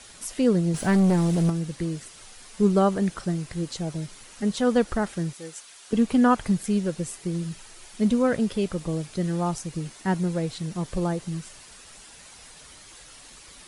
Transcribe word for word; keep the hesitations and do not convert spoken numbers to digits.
This feeling is unknown among the beasts, who love and cling to each other, and show their preferences, but who cannot conceive of esteem, and who are incapable of generosity, admiration, or politeness.